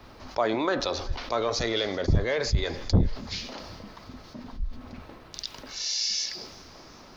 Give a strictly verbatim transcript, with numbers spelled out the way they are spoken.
Pai um método para conseguir la inversa, que es el siguiente.